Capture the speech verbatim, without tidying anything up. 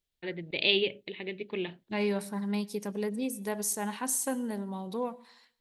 عدد الدقايق، الحاجات دي كلها. ايوه فهماكي. طب لذيذ ده، بس انا حاسه ان الموضوع